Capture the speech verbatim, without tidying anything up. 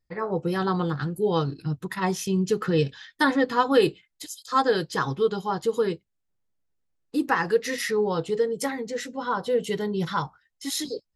让我不要那么难过，呃，不开心就可以。但是他会，就是他的角度的话，就会一百个支持我，觉得你家人就是不好，就是觉得你好，就是。